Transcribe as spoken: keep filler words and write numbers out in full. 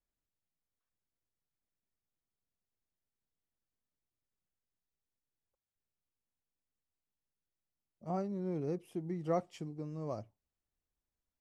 Aynen öyle. Hepsi bir rock çılgınlığı var.